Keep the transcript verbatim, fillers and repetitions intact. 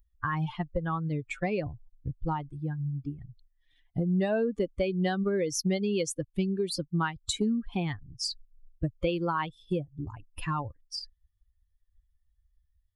"I have been on their trail," replied the young Indian, "and know that they number as many as the fingers of my two hands, but they lie hid like cowards."